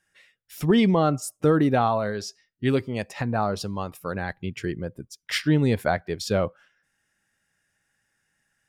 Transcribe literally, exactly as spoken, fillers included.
Three months, thirty dollars. You're looking at ten dollars a month for an acne treatment that's extremely effective. So